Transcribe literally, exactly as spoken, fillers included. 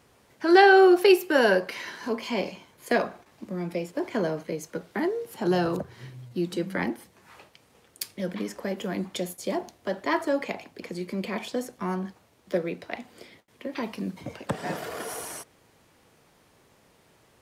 Hello, Facebook. Okay, so we're on Facebook. Hello, Facebook friends. Hello, YouTube friends. Nobody's quite joined just yet, but that's okay because you can catch this on the replay. I wonder if I can put that.